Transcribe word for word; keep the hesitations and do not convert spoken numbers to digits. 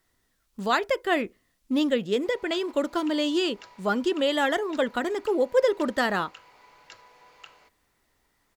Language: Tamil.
வாழ்த்துக்கள்! நீங்கள் எந்த பிணையும் கொடுக்காமலேயே வங்கி மேலாளர் உங்கள் கடனுக்கு ஒப்புதல் கொடுத்தாரா?